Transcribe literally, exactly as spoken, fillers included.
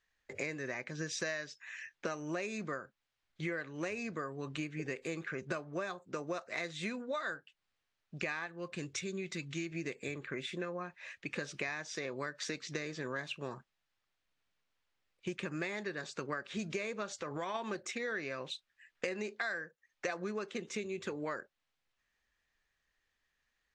end of that, because it says the labor, your labor will give you the increase, the wealth, the wealth. As you work, God will continue to give you the increase. You know why? Because God said work six days and rest one. He commanded us to work. He gave us the raw materials in the earth that we would continue to work.